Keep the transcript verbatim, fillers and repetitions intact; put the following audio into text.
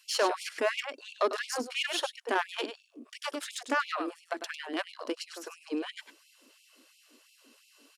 książkę i od razu pierwsze pytanie, tak jak przeczytałam, nie wybaczenia, bo o tej książce mówimy,